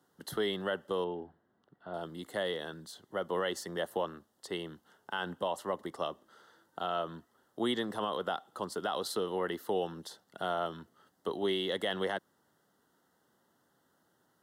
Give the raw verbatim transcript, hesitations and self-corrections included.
between Red Bull um, U K and Red Bull Racing, the F one team, and Bath Rugby Club. Um, we didn't come up with that concept. That was sort of already formed. Um, but we, again, we had